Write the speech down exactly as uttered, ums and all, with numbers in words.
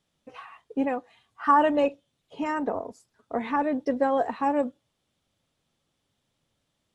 you know, how to make candles or how to develop, how to